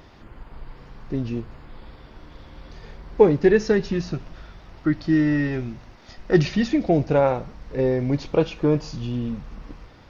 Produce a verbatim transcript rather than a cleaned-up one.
Entendi. Pô, interessante isso, porque é difícil encontrar é, muitos praticantes de